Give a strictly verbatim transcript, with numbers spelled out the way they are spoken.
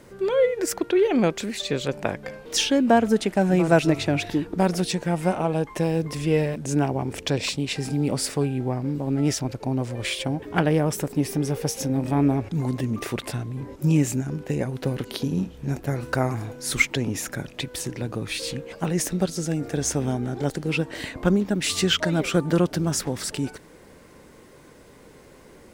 No i dyskutujemy, oczywiście, że tak. Trzy bardzo ciekawe bardzo, i ważne książki. Bardzo ciekawe, ale te dwie znałam wcześniej, się z nimi oswoiłam, bo one nie są taką nowością. Ale ja ostatnio jestem zafascynowana młodymi twórcami. Nie znam tej autorki, Natalka Suszczyńska, Chipsy dla gości, ale jestem bardzo zainteresowana, dlatego że pamiętam ścieżkę na przykład Doroty Masłowskiej,